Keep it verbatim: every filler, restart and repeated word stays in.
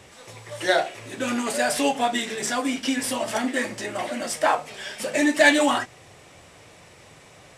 Yeah. You don't know, say, Super Beagle, so we kill sound from them till now, we don't stop. So anytime you want.